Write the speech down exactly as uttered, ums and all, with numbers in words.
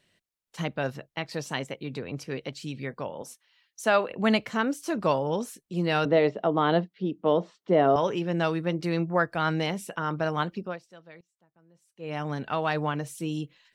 type of exercise that you're doing to achieve your goals. So when it comes to goals, you know, there's a lot of people still, even though we've been doing work on this, um, but a lot of people are still very stuck on the scale and, oh, I want to see